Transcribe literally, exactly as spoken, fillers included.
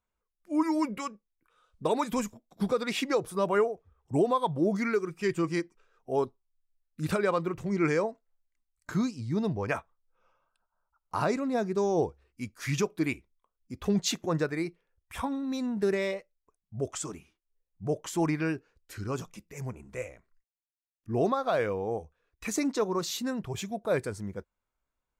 어유, 너 나머지 도시 국가들이 힘이 없으나 봐요. 로마가 뭐길래 그렇게 저기 어 이탈리아 반도를 통일을 해요? 그 이유는 뭐냐? 아이러니하게도 이 귀족들이, 이 통치권자들이 평민들의 목소리, 목소리를 들어줬기 때문인데, 로마가요 태생적으로 신흥 도시국가였지 않습니까?